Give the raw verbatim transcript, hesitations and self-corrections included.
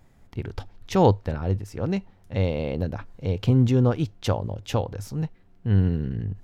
ていると。丁ってのはあれですよね。えー、なんだ、えー、拳銃の一丁の丁ですね。うん。